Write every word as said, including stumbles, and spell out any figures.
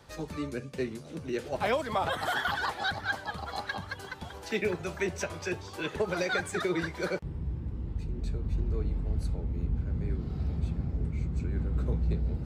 祝你们等于互联网。哎呦我的妈！形容的非常真实。我们来看最后一个。停车拼到一筐草莓，还没有东西好，是不是有点考验我？